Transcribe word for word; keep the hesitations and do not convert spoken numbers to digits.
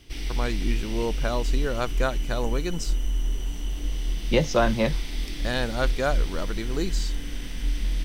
For my usual pals here, I've got Callum Wiggins. Yes, I'm here. And I've got Robert DeVelise.